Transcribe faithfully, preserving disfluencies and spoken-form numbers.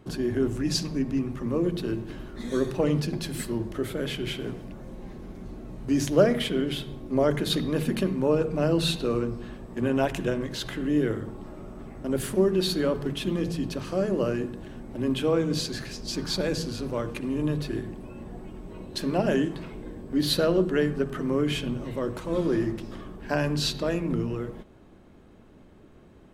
who have recently been promoted or appointed to full professorship. These lectures mark a significant milestone in an academic's career and afford us the opportunity to highlight and enjoy the su- successes of our community. Tonight, we celebrate the promotion of our colleague, Hans Steinmuller,